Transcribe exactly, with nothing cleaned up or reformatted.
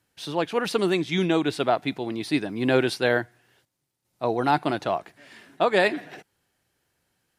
So like, what are some of the things you notice about people when you see them? You notice they're, oh, we're not going to talk. Okay.